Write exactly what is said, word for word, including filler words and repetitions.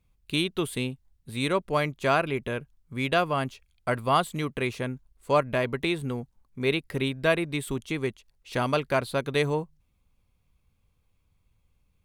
ਕੀ ਤੁਸੀਂ zero point ਚਾਰ litre Vidavance advanced nutrition for diabetes ਨੂੰ ਮੇਰੀ ਖ਼ਰੀਦਦਾਰੀ ਦੀ ਸੂਚੀ ਵਿੱਚ ਸ਼ਾਮਲ ਕਰ ਸਕਦੇ ਹੋ?